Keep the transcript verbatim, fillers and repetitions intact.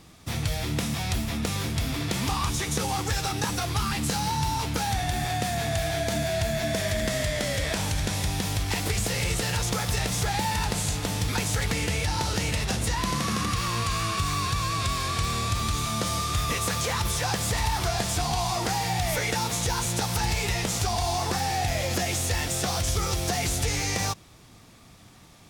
Marching to a rhythm that the mind's obey. N P Cs in a scripted trance. Mainstream media leading the dance. It's a captured territory. Freedom's just a faded story. They censor truth, they steal.